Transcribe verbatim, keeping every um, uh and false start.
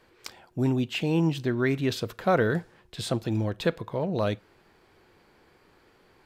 When we change the radius of cutter to something more typical, like